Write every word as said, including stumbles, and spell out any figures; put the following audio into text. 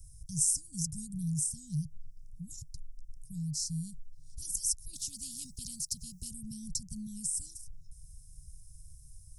As soon as Grognon saw it, "What?" cried she. "Has this creature the impudence to be better mounted than myself?